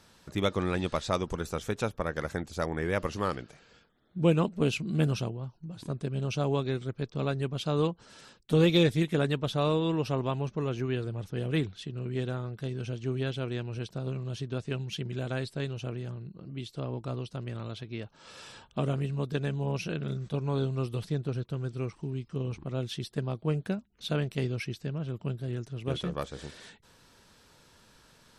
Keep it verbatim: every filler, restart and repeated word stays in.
con el año pasado por estas fechas, para que la gente se haga una idea aproximadamente? Bueno, pues menos agua, bastante menos agua que respecto al año pasado. Todo hay que decir que el año pasado lo salvamos por las lluvias de marzo y abril. Si no hubieran caído esas lluvias, habríamos estado en una situación similar a esta y nos habrían visto abocados también a la sequía. Ahora mismo tenemos en el entorno de unos doscientos hectómetros cúbicos para el sistema Cuenca. Saben que hay dos sistemas, el Cuenca y el Trasvase. El trasvase, sí.